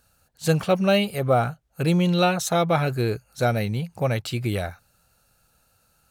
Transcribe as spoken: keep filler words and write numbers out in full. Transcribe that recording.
जोंख्लाबनाय एबा रिमिनला सा-बाहागो जानायनि गनायथि गैया।